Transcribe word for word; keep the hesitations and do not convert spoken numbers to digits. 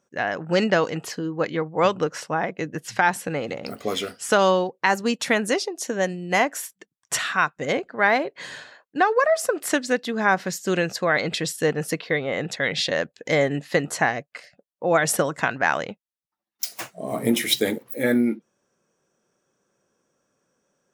uh, window into what your world looks like. It, it's fascinating. My pleasure. So as we transition to the next topic, right? Now, what are some tips that you have for students who are interested in securing an internship in fintech or Silicon Valley? Oh, interesting. And